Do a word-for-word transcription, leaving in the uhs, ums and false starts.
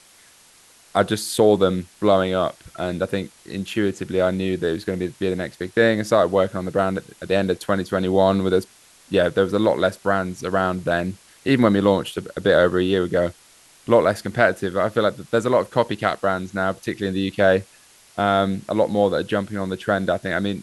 I just saw them blowing up, and I think intuitively I knew that it was going to be, be the next big thing. I started working on the brand at, at the end of twenty twenty-one. With us, yeah, there was a lot less brands around then. Even when we launched a, a bit over a year ago, a lot less competitive. I feel like there's a lot of copycat brands now, particularly in the U K. Um, a lot more that are jumping on the trend, I think. I mean,